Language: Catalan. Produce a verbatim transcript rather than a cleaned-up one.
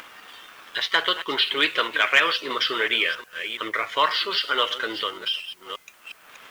Està tot construït amb carreus i maçoneria, amb reforços en els cantons.